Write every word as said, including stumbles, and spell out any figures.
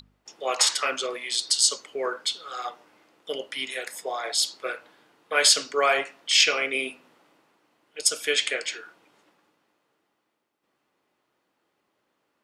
lots of times I'll use it to support um, little beadhead flies, but nice and bright, shiny. It's a fish catcher.